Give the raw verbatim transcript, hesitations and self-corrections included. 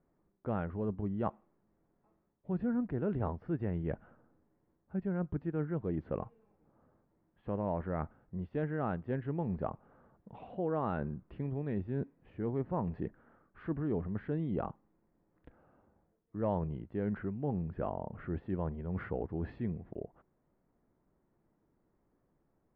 跟俺说的不一样。我竟然给了两次建议，还竟然不记得任何一次了。小岛老师，你先是让俺坚持梦想，后让俺听从内心，学会放弃，是不是有什么深意啊？让你坚持梦想，是希望你能守住幸福。